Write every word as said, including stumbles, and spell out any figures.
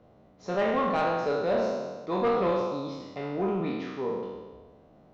Serangoon Garden Circus, Dover Close East and Woolwich Road.